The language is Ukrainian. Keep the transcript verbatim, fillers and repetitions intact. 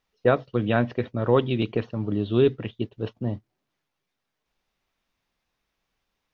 Свят слов'янських народів, яке символізує прихід весни.